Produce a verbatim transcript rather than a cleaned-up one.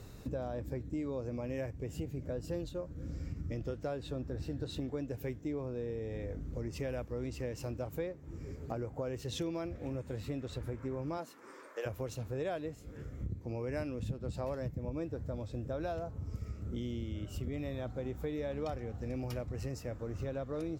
Efectivos de manera específica al censo. En total son trescientos cincuenta efectivos de Policía de la provincia de Santa Fe, a los cuales se suman unos trescientos efectivos más de las fuerzas federales. Como verán, nosotros ahora en este momento estamos en Tablada, y si bien en la periferia del barrio tenemos la presencia de la Policía de la provincia,